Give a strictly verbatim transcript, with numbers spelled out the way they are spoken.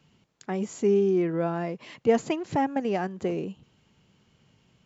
I see, right. They are same family, aren't they?